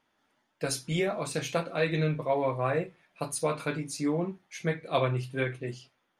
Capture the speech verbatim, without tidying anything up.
Das Bier aus der stadteigenen Brauerei hat zwar Tradition, schmeckt aber nicht wirklich.